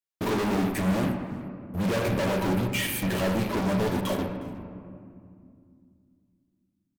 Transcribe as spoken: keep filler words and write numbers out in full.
Le colonel Punion, Milak Balaković fut gradé commandant de troupes.